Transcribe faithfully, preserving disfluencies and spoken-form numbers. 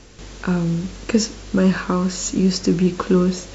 um cause my house used to be closed